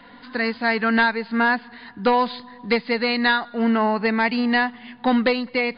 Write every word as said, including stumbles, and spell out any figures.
tres aeronaves más, dos de Sedena, uno de Marina, con veinte